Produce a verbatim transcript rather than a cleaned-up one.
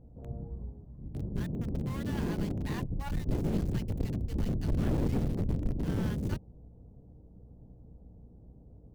I'm from Florida. I like bathwater. This feels like it's going to feel like the Arctic. Uh,